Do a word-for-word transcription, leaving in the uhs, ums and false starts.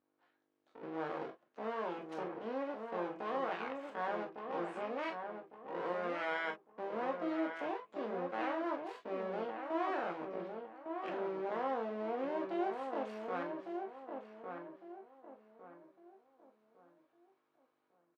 Well, boy, it's a beautiful day outside, isn't it? Uh, what are you talking about? It's really cold. And now what do you do for fun?